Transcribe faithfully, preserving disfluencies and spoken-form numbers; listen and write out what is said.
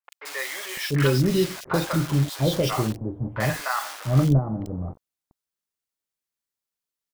in der jüdisch-christlichen Altertumswissenschaft einen Namen gemacht.